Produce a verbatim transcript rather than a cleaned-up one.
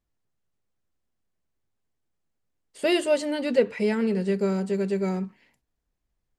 所以说现在就得培养你的这个这个这个